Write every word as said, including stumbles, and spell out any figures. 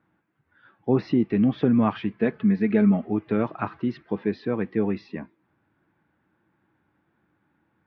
Rossi était non seulement architecte, mais également auteur, artiste, professeur et théoricien.